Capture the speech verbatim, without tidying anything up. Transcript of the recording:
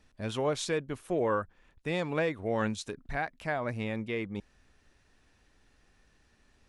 As I've said before, them Leghorns that Pat Callahan gave me